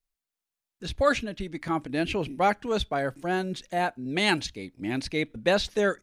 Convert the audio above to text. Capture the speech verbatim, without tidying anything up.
This portion of T V Confidential is brought to us by our friends at Manscaped. Manscaped, the best there